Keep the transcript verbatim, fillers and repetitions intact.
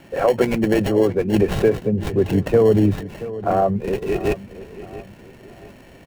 helping individuals that need assistance with utilities. Um, it, it,